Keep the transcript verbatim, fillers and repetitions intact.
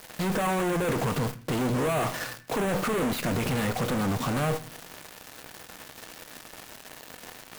変換を読めることっていうのは、これはプロにしかできないことなのかな。